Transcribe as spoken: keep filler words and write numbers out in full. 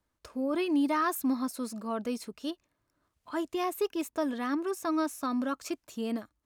थोरै निराश महसुस गर्दैछु कि ऐतिहासिक स्थल राम्रोसँग संरक्षित थिएन।